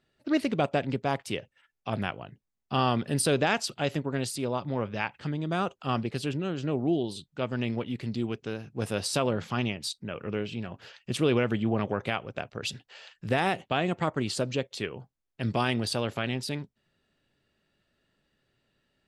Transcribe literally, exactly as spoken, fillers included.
Let me think about that and get back to you on that one. Um, and so that's, I think we're going to see a lot more of that coming about, um, because there's no, there's no rules governing what you can do with the, with a seller finance note, or there's, you know, it's really whatever you want to work out with that person. That buying a property subject to and buying with seller financing,